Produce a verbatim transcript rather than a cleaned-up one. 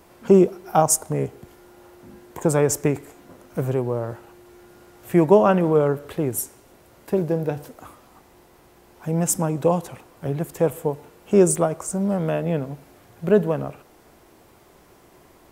He asked me, because I speak everywhere, if you go anywhere, please tell them that I miss my daughter. I left her for, he is like Zimmerman, you know, breadwinner.